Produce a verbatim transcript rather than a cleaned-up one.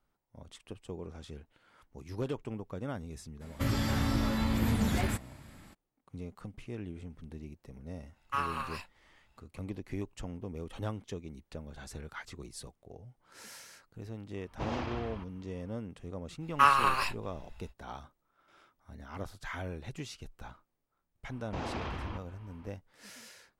어, 직접적으로 사실 뭐 유가족 정도까지는 아니겠습니다만 굉장히 큰 피해를 입으신 분들이기 때문에 그리고 이제 그 경기도 교육청도 매우 전향적인 입장과 자세를 가지고 있었고 그래서 이제 당고 문제는 저희가 뭐 신경 쓸 필요가 없겠다. 그냥 알아서 잘 해주시겠다. 판단하시겠다 생각을 했는데